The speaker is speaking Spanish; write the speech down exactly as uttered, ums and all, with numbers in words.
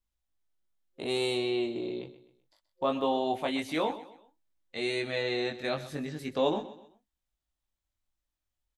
Eh, Cuando falleció, eh, me entregaron sus cenizas y todo.